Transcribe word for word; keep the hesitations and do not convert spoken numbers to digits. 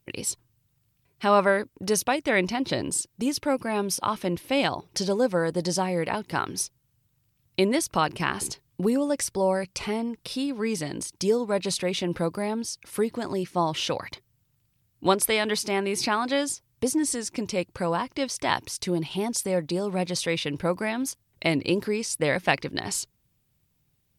However, despite their intentions, these programs often fail to deliver the desired outcomes. In this podcast, we will explore ten key reasons deal registration programs frequently fall short. Once they understand these challenges, businesses can take proactive steps to enhance their deal registration programs and increase their effectiveness.